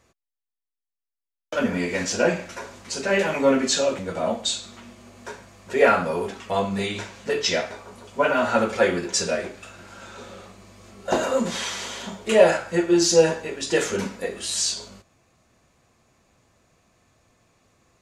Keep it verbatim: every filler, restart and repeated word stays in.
Joining me again today. Today I'm going to be talking about V R mode on the Litchi app. When I had a play with it today, um, yeah, it was uh, it was different. It was